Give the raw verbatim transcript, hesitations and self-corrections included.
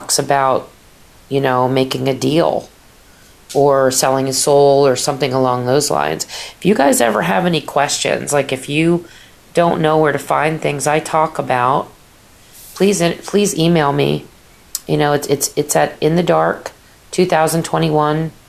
talks about, you know, making a deal or selling his soul or something along those lines. If you guys ever have any questions, like if you don't know where to find things I talk about, please please email me. You know, it's it's it's at in the dark two thousand twenty-one